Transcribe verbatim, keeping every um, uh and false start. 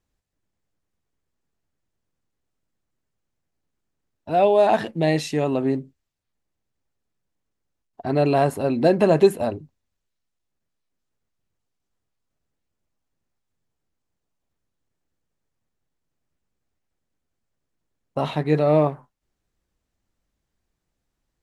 هو أخ... ماشي يلا بينا. انا اللي هسأل، ده انت اللي هتسأل. صح كده اه.